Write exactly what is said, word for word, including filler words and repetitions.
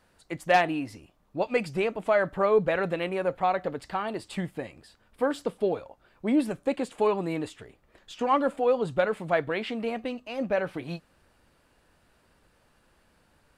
It's that easy. What makes the Amplifier Pro better than any other product of its kind is two things. First, the foil. We use the thickest foil in the industry. Stronger foil is better for vibration damping and better for heat.